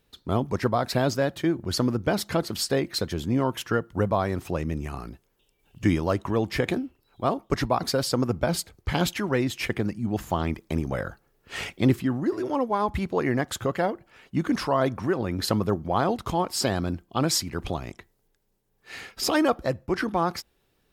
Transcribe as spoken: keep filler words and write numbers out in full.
Well, ButcherBox has that too, with some of the best cuts of steak, such as New York strip, ribeye, and filet mignon. Do you like grilled chicken? Well, ButcherBox has some of the best pasture-raised chicken that you will find anywhere. And if you really want to wow people at your next cookout, you can try grilling some of their wild-caught salmon on a cedar plank. Sign up at ButcherBox.